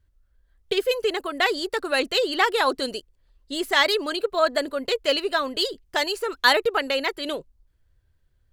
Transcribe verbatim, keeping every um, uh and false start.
Tiffin తినకుండా ఈతకు వెళ్తే ఇలాగే అవుతుంది. ఈసారి మునిగిపోవద్దనుకుంటే తెలివిగా ఉండి కనీసం అరటిపండైనా తిను.